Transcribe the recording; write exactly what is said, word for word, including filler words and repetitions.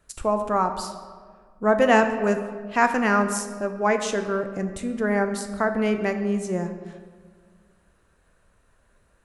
twelve drops. Rub it up with half an ounce of white sugar and two grams carbonate magnesia.